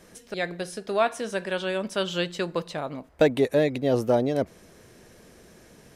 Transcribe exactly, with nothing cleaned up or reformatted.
Jakby sytuacja zagrażająca życiu bocianów. P G E Gniazdanie.